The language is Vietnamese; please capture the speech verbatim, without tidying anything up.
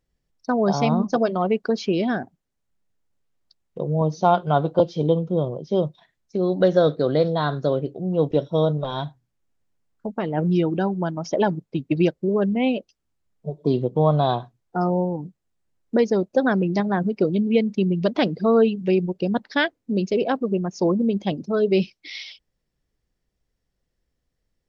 Xong rồi xem, Đó, xong rồi nói về cơ chế hả? đúng rồi, sao nói về cơ chế lương thưởng nữa chứ. Chứ bây giờ kiểu lên làm rồi thì cũng nhiều việc hơn mà. Không phải là nhiều đâu mà nó sẽ là một tỷ cái việc luôn đấy. Một tỷ việc luôn à? Ồ, bây giờ tức là mình đang làm như kiểu nhân viên thì mình vẫn thảnh thơi về một cái mặt khác, mình sẽ bị áp lực về mặt số nhưng mình thảnh thơi về